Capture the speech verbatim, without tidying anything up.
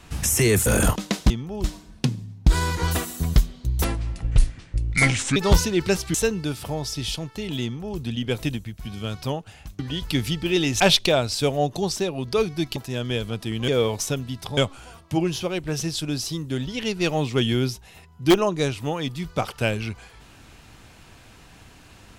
C F R. Les mots. Il fait danser les places plus saines de France et chanter les mots de liberté depuis plus de vingt ans. Le public vibrer les H K sera en concert au Doc de trente et un mai à vingt et une heures, samedi trente heures, pour une soirée placée sous le signe de l'irrévérence joyeuse, de l'engagement et du partage.